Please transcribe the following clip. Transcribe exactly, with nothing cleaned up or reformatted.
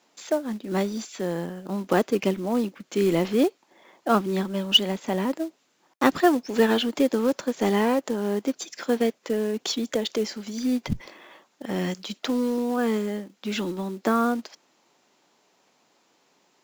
Ça, du maïs, heu, en boîte également, égoutter et laver, en venir mélanger la salade. Après, vous pouvez rajouter dans votre salade, heu, des petites crevettes, heu, cuites achetées sous vide, heu, du thon, heu, du jambon d'Inde.